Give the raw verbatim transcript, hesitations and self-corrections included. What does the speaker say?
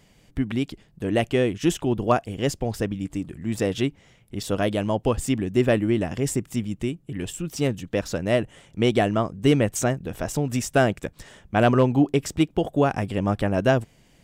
public de l'accueil jusqu'aux droits et responsabilités de l'usager. Il sera également possible d'évaluer la réceptivité et le soutien du personnel, mais également des médecins de façon distincte. Madame Longo explique pourquoi Agrément Canada